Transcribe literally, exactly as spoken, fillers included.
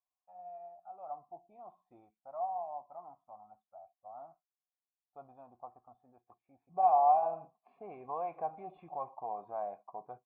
Eh, allora, un pochino sì, però, però non sono un esperto, eh. Tu hai bisogno di qualche consiglio specifico? Bah, sì, vorrei capirci qualcosa, ecco, per-